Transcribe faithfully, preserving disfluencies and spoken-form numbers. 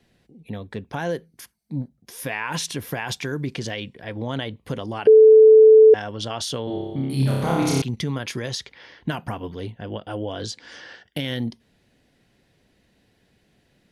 you know, good pilot fast or faster because I, I one, I put a lot of, I was also, you know, probably taking too much risk. Not probably, I, w- I was. And